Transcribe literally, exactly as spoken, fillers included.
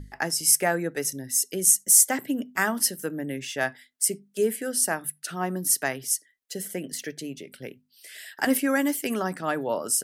as you scale your business is stepping out of the minutiae to give yourself time and space to think strategically. And if you're anything like I was,